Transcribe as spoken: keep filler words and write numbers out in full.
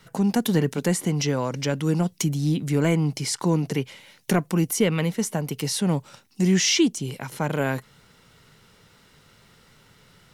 Contato delle proteste in Georgia, due notti di violenti scontri tra polizia e manifestanti che sono riusciti a far